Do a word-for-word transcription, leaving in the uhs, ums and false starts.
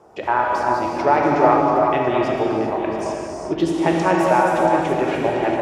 apps using drag and drop and reusable components, which is ten times faster than traditional hand